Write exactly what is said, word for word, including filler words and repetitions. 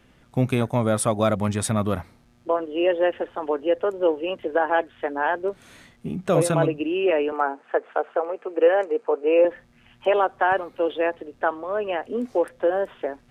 Com quem eu converso agora? Bom dia, senadora. Bom dia, Jefferson. Bom dia a todos os ouvintes da Rádio Senado. Então, Foi senador... uma alegria e uma satisfação muito grande poder relatar um projeto de tamanha importância